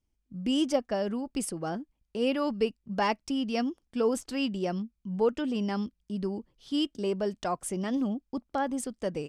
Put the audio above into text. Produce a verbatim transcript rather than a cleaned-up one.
ಬೀಜಕ ರೂಪಿಸುವ aerobic bacterium Clostridium botulinum ಇದು ಹೀಟ್ ಲೇಬಲ್ ಟಾಕ್ಸಿನ್ ಅನ್ನು ಉತ್ಪಾದಿಸುತ್ತದೆ.